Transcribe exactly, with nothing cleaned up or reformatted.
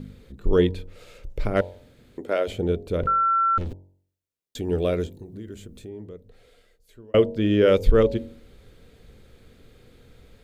great, passionate uh, senior leadership team, but throughout the uh, throughout the